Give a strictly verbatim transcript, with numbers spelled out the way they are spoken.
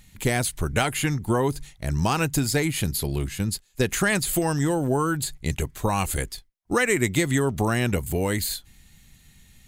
Cast production, growth, and monetization solutions that transform your words into profit. Ready to give your brand a voice?